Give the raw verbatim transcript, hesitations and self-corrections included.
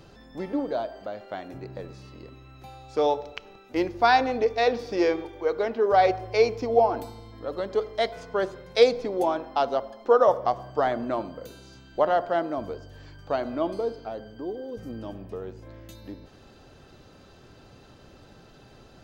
We do that by finding the L C M. So in finding the L C M, we're going to write eighty-one. We're going to express eighty-one as a product of prime numbers. What are prime numbers? Prime numbers are those numbers